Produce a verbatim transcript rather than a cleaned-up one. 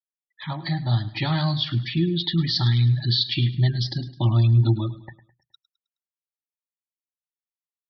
However, Giles refused to resign as chief minister following the vote.